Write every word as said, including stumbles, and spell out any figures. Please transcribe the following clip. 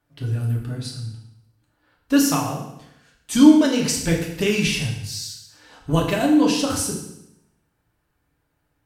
to the other person. تسعة too many expectations، وكأنه الشخص